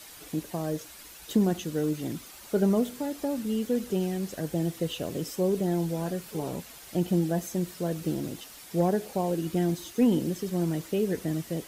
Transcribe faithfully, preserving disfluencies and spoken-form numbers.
can cause too much erosion. For the most part, though, beaver dams are beneficial. They slow down water flow and can lessen flood damage. Water quality downstream, this is one of my favorite benefits,